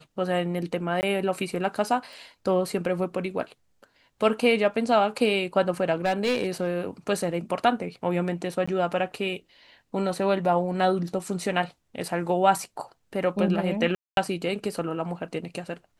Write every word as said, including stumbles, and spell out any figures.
O sea, en el tema del oficio de la casa, todo siempre fue por igual. Porque ella pensaba que cuando fuera grande eso pues era importante. Obviamente eso ayuda para que uno se vuelva un adulto funcional. Es algo básico, pero pues la gente Ujú. lo así en que solo la mujer tiene que hacerlo.